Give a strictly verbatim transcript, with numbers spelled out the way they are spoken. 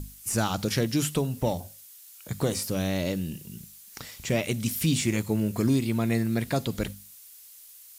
cioè giusto un po', e questo è, cioè è difficile comunque, lui rimane nel mercato per